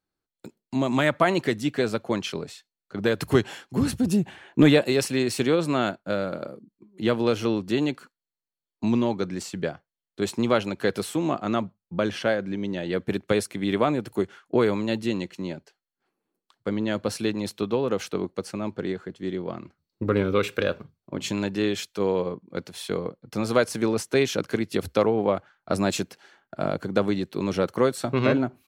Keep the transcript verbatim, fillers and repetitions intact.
м- моя паника дикая закончилась. Когда я такой, господи... Ну, я, если серьезно, э, я вложил денег много для себя. То есть, неважно, какая-то сумма, она большая для меня. Я перед поездкой в Ереван, я такой, ой, у меня денег нет. Поменяю последние сто долларов, чтобы к пацанам приехать в Ереван. Блин, это очень приятно. Очень надеюсь, что это все... Это называется Villa Stage, открытие второго, а значит, когда выйдет, он уже откроется, угу. правильно?